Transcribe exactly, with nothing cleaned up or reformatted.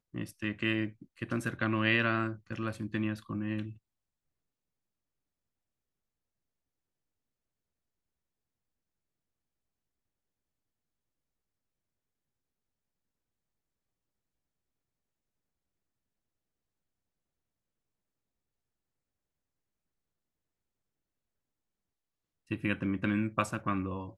Este, qué, qué tan cercano era, qué relación tenías con él. Sí, fíjate, a mí también me pasa cuando